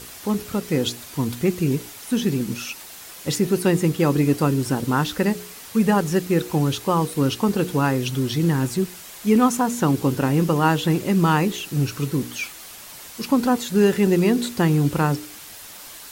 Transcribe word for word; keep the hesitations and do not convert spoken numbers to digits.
ponto proteste ponto pt, sugerimos as situações em que é obrigatório usar máscara, cuidados a ter com as cláusulas contratuais do ginásio e a nossa ação contra a embalagem a mais nos produtos. Os contratos de arrendamento têm um prazo